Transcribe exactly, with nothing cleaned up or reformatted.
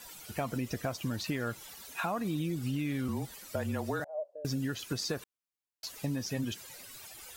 the company to customers here. How do you view, uh, you know, warehouses and your specifics in this industry?